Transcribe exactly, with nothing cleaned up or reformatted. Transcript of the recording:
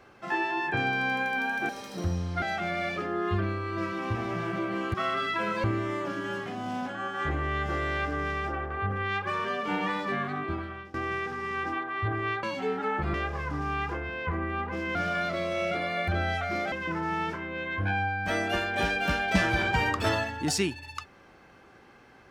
You see,